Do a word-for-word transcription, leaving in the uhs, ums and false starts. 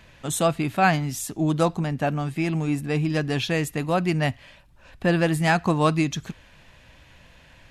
Sophie Fiennes u dokumentarnom filmu iz dve hiljade šeste godine Perverznjakov vodič